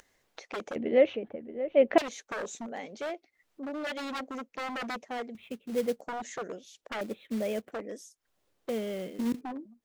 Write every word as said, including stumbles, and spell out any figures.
tüketebilir. tüketebilir. E, karışık olsun bence. Bunları yine gruplarına detaylı bir şekilde de konuşuruz. Paylaşımda yaparız. Ee,